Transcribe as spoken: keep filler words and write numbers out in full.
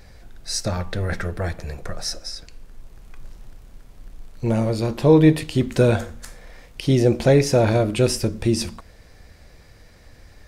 start the retro brightening process. Now, as I told you to keep the keys in place, I have just a piece of